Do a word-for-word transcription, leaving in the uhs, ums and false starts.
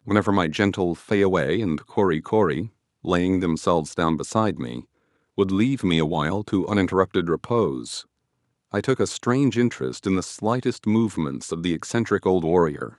whenever my gentle Fayaway and Kory Kory, laying themselves down beside me, would leave me a while to uninterrupted repose, I took a strange interest in the slightest movements of the eccentric old warrior.